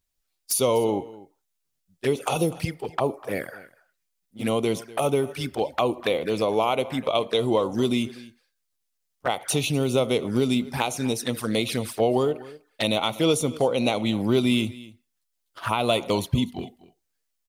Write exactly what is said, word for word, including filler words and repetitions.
So there's other people out there. You know, there's other people out there. There's a lot of people out there who are really practitioners of it, really passing this information forward. And I feel it's important that we really highlight those people.